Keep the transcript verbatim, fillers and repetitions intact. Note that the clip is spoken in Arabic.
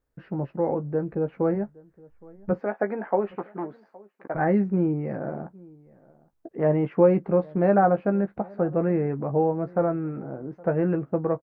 نخش مشروع قدام كده شوية، بس محتاجين نحوش له فلوس. كان عايزني آه، يعني شوية راس مال علشان نفتح صيدلية، يبقى هو مثلا نستغل الخبرة